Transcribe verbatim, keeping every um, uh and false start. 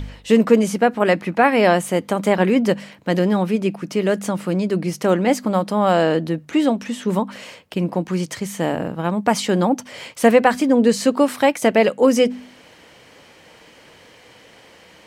Je ne connaissais pas pour la plupart et euh, cet interlude m'a donné envie d'écouter l'Ode symphonie d'Augusta Holmès qu'on entend euh, de plus en plus souvent, qui est une compositrice euh, vraiment passionnante. Ça fait partie donc de ce coffret qui s'appelle Oser.